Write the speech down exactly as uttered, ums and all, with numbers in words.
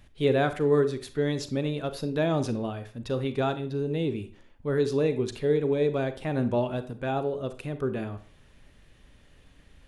He had afterwards experienced many ups and downs in life until he got into the Navy, where his leg was carried away by a cannonball at the Battle of Camperdown.